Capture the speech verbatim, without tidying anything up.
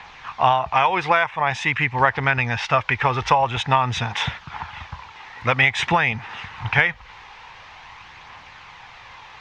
Uh, I always laugh when I see people recommending this stuff because it's all just nonsense. Let me explain, okay?